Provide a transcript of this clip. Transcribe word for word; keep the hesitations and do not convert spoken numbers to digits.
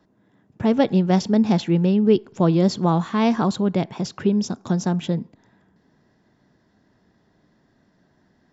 private investment has remained weak for years while high household debt has crimped consumption